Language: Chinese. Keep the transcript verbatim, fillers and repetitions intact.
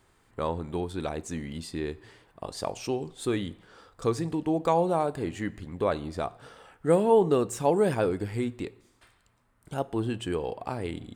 然后很多是来自于一些、呃、小说，所以可信度多高，大家可以去评断一下。然后呢，曹睿还有一个黑点，他不是只有爱